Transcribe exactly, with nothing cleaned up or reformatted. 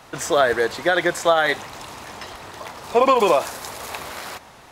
Good slide, Rich. You got a good slide.